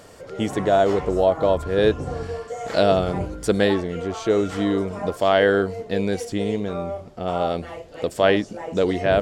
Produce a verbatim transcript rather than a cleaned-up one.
He's the guy with the walk-off hit. Um, it's amazing. It just shows you the fire in this team and uh, the fight that we have.